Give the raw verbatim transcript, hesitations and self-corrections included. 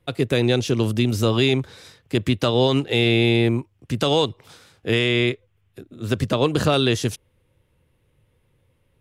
רק את העניין של עובדים זרים כפתרון, אה, פתרון. אה, זה פתרון בכלל ש...